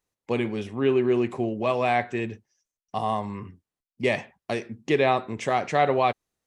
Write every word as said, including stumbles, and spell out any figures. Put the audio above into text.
but it was really, really cool. Well acted. Um, yeah, I get out and try, try to watch